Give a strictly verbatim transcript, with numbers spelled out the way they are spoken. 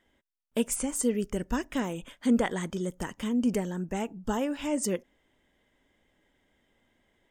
Aksesori terpakai hendaklah diletakkan di dalam beg biohazard